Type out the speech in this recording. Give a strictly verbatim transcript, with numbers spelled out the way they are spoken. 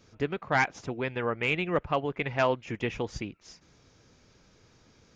Democrats to win the remaining Republican-held judicial seats.